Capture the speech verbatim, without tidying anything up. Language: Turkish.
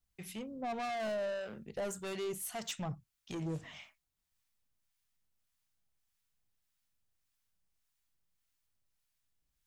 bir film ama biraz böyle saçma geliyor.